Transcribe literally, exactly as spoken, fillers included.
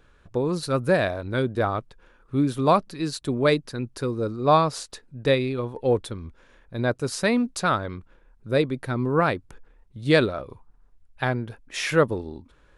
Those are there, no doubt, whose lot is to wait until the last day of autumn, and at the same time they become ripe, yellow, and shriveled.